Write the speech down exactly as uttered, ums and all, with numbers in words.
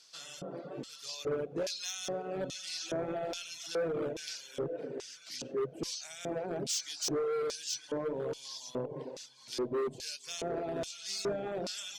تو عشق چشم بگو چقدر